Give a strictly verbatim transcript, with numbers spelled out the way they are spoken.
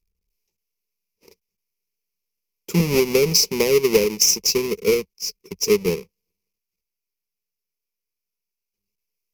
Two women smile while sitting at a table.